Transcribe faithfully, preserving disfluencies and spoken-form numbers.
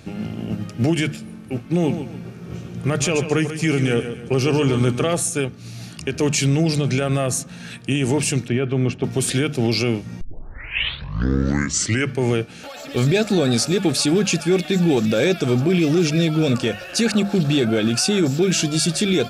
будет, ну, начало проектирования лыжероллерной трассы. Это очень нужно для нас. И, в общем-то, я думаю, что после этого уже Слеповы. В биатлоне Слепов всего четвертый год. До этого были лыжные гонки. Технику бега Алексею больше десяти лет.